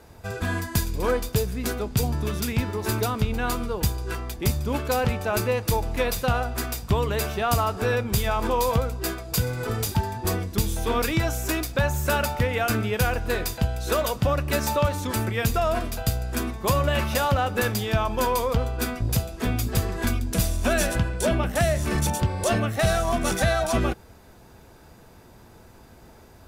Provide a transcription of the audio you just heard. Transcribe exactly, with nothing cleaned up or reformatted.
Hoy te he visto con tus libros caminando y tu carita de coqueta, colegiala de mi amor. Tú sonríes sin pensar que al mirarte, solo porque estoy sufriendo, colegiala de mi amor. Hey, oh my hey, oh my hey, oh my hey, oh my